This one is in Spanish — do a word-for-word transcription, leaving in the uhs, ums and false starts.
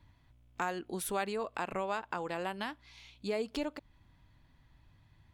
al usuario arroba auralana y ahí quiero que